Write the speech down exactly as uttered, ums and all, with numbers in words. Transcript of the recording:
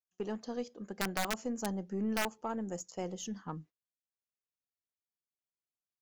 Schauspielunterricht und begann daraufhin seine Bühnenlaufbahn im westfälischen Hamm.